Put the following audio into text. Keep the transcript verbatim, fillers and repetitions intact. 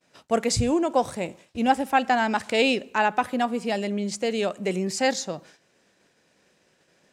Porque si uno coge, y no hace falta nada más que ir a la página oficial del Ministerio del Inserso,